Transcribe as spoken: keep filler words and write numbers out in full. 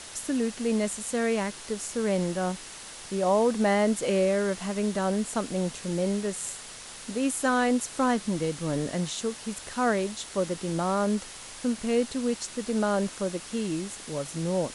absolutely necessary act of surrender, the old man's air of having done something tremendous. These signs frightened Edwin and shook his courage, for the demand, compared to which the demand for the keys was naught.